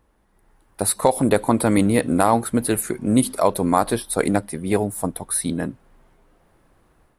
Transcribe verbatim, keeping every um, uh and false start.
Das Kochen der kontaminierten Nahrungsmittel führt nicht automatisch zur Inaktivierung von Toxinen.